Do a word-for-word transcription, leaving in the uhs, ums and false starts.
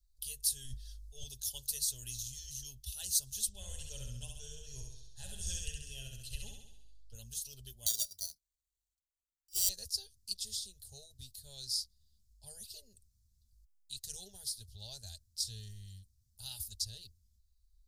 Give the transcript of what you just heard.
get to all the contests or at his usual pace. I'm just worried he got a knock early or haven't heard anything out of the kennel, but I'm just a little bit worried about the bike. Yeah, that's an interesting call because I reckon you could almost apply that to half the team.